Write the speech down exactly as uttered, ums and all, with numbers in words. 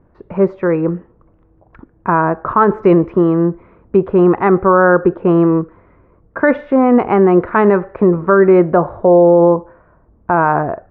history, uh, Constantine became emperor, became Christian, and then kind of converted the whole uh,